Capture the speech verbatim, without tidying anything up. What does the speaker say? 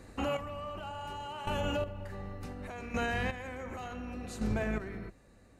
On the road I look, and there runs Mary.